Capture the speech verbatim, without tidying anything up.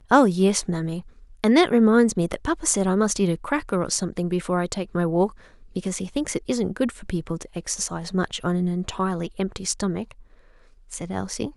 Oh yes, Mummy. And that reminds me that Papa said I must eat a cracker or something before I take my walk, because he thinks it isn't good for people to exercise much on an entirely empty stomach, said Elsie.